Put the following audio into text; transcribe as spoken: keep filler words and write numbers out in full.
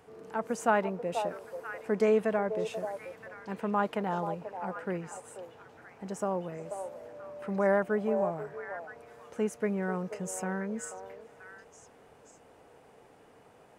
our presiding bishop, for David, our bishop, and for Mike and Allie, our priests. And as always, from wherever you are, please bring your own concerns,